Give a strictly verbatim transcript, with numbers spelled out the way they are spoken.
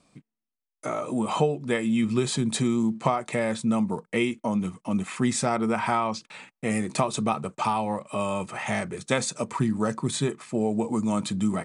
uh, we hope that you've listened to podcast number eight on the on the free side of the house, and it talks about the power of habits. That's a prerequisite for what we're going to do right